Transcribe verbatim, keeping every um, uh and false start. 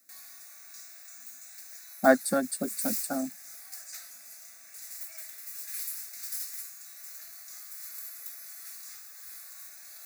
अच्छा अच्छा अच्छा अच्छा।